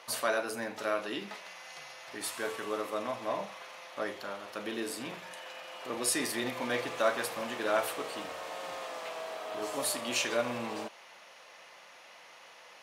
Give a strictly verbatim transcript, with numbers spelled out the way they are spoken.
As falhadas na entrada aí. Eu espero que agora vá normal. Aí tá, tá belezinho. Para vocês verem como é que tá a questão de gráfico aqui. Eu consegui chegar num